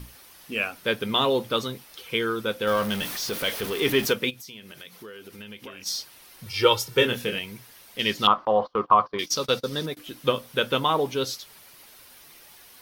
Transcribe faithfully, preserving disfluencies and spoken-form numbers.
Yeah. That the model doesn't care that there are mimics, effectively. If it's a Batesian mimic, where the mimic right. is just benefiting, and it's not also toxic. So that the mimic, the, that the model just